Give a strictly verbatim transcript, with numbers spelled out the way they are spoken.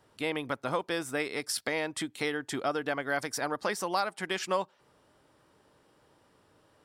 gaming, but the hope is they expand to cater to other demographics and replace a lot of traditional